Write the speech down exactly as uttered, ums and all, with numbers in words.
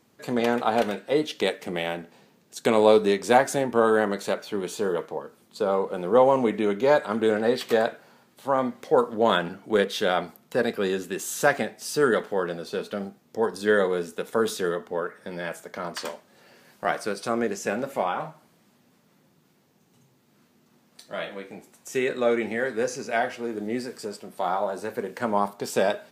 command, I have an H get command. It's going to load the exact same program except through a serial port. So in the real one we do a get, I'm doing an H get from port one, which um, technically is the second serial port in the system. Port zero is the first serial port, and that's the console. Alright, so it's telling me to send the file. Alright, we can see it loading here. This is actually the music system file as if it had come off cassette.